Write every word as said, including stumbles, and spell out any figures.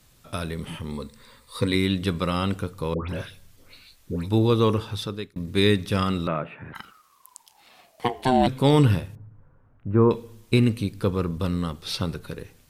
आल मोहम्मद। खलील जबरान का कौल है कि बुग़्ज़ और हसद एक बेजान लाश है, फिर तुम कौन है जो इनकी कब्र बनना पसंद करे।